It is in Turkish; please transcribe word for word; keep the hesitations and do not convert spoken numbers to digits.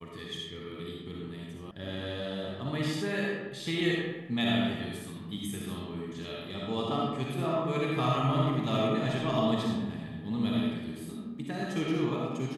ortaya çıkıyor böyle ilk bölümden itibaren. Ee, ama işte şeyi merak ediyorsun ilk sezon boyunca. Ya bu adam kötü ama böyle kahraman gibi davranıyor. Acaba amacı ne? Onu merak ediyorsun. Bir tane çocuğu var. Çocuk